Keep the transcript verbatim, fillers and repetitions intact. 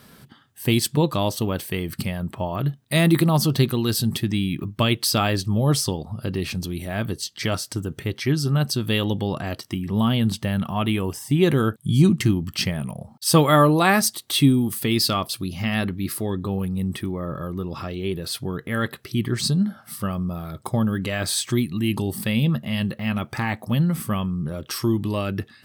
Facebook, also at FaveCanPod. And you can also take a listen to the bite-sized morsel editions we have. It's Just the Pitches, and that's available at the Lion's Den Audio Theater YouTube channel. So our last two face-offs we had before going into our, our little hiatus were Eric Peterson from uh, Corner Gas Street Legal fame and Anna Paquin from uh, True Blood